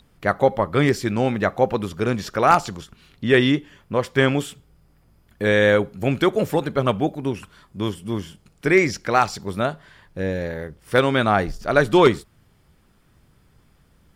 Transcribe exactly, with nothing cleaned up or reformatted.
que a Copa ganha esse nome de a Copa dos Grandes Clássicos, e aí nós temos, é, vamos ter o confronto em Pernambuco dos, dos, dos três clássicos, né, é, fenomenais, aliás, dois.